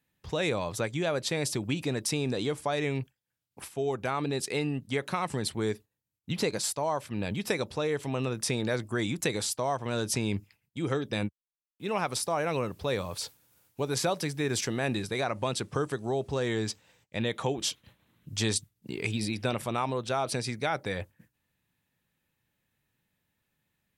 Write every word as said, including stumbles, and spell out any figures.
playoffs. Like, you have a chance to weaken a team that you're fighting for dominance in your conference with. You take a star from them. You take a player from another team, that's great. You take a star from another team, you hurt them. You don't have a star, you're not going to the playoffs. What the Celtics did is tremendous. They got a bunch of perfect role players, and their coach just, he's he's done a phenomenal job since he's got there.